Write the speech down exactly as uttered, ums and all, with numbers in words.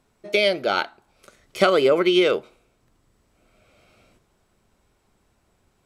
Dan got. Kelly, over to you.